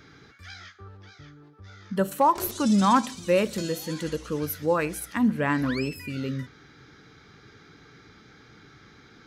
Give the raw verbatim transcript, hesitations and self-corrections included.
The fox could not bear to listen to the crow's voice and ran away feeling